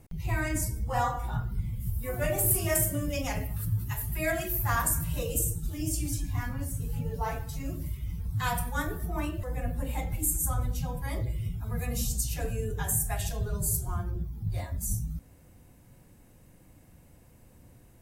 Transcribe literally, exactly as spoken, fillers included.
Parents, welcome. You're going to see us moving at a, a fairly fast pace. Please use your cameras if you would like to. At one point, we're going to put headpieces on the children, and we're going to sh show you a special little swan dance.